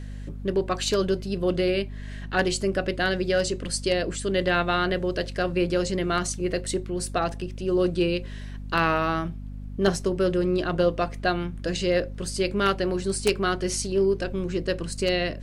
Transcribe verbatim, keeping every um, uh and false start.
nebo pak šel do té vody a když ten kapitán viděl, že prostě už to nedává, nebo taťka věděl, že nemá síly, tak připlul zpátky k té lodi a nastoupil do ní a byl pak tam. Takže prostě jak máte možnosti, jak máte sílu, tak můžete prostě